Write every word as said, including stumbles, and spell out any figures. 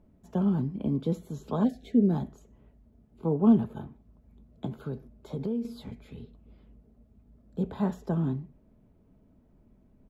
on in just this last two months for one of them. And for today's surgery, it passed on